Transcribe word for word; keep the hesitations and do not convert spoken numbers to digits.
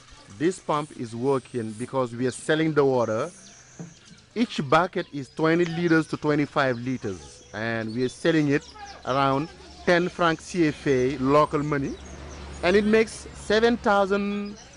This pump is working because we are selling the water. Each bucket is twenty liters to twenty-five liters, and we are selling it around ten francs C F A local money, and it makes seven thousand